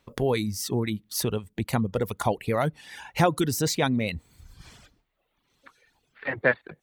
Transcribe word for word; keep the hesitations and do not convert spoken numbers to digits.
Boy, he's already sort of become a bit of a cult hero. How good is this young man? Fantastic.